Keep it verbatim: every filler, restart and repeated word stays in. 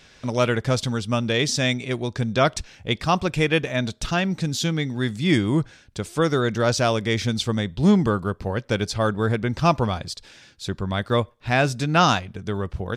In a letter to customers Monday saying it will conduct a complicated and time-consuming review to further address allegations from a Bloomberg report that its hardware had been compromised. Supermicro has denied the report.